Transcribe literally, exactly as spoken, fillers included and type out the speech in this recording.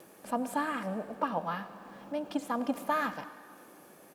ซ้ำซากเปล่าวะแม่งคิดซ้ำคิดซากอะ